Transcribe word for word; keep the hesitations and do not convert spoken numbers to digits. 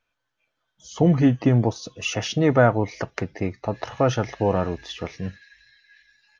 Сум хийдийн бус шашны байгууллага гэдгийг тодорхой шалгуураар үзэж болно.